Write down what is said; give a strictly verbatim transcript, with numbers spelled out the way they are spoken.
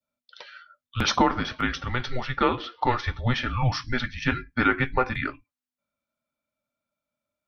Les cordes per a instruments musicals constitueixen l'ús més exigent per a aquest material.